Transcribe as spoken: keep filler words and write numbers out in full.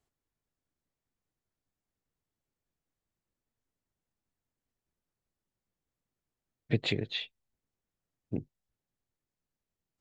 그치, 그치. 음.